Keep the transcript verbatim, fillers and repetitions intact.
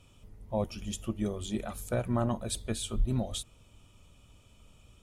Oggi gli studiosi affermano e spesso dimostrano